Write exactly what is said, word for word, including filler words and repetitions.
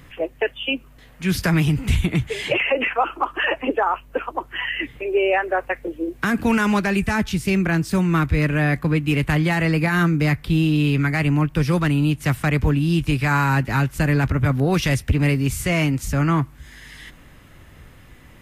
rifletterci. Giustamente. No, esatto, quindi è andata così. Anche una modalità ci sembra, insomma, per, come dire, tagliare le gambe a chi magari molto giovane inizia a fare politica, a alzare la propria voce, a esprimere dissenso, no?